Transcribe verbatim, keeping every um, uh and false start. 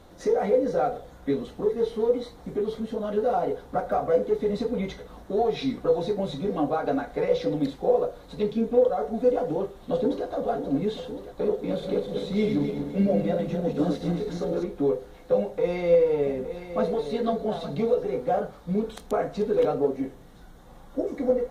será realizada pelos professores e pelos funcionários da área, para acabar a interferência política. Hoje, para você conseguir uma vaga na creche ou numa escola, você tem que implorar para um vereador. Nós temos que acabar com isso. Então eu penso que é possível um momento de mudança de eleição do eleitor. Então, é... mas você não conseguiu agregar muitos partidos, delegado Valdir. Como que